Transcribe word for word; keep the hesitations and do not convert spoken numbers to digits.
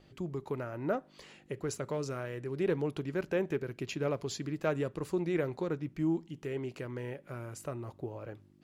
YouTube con Anna, e questa cosa è, devo dire, molto divertente perché ci dà la possibilità di approfondire ancora di più i temi che a me uh, stanno a cuore.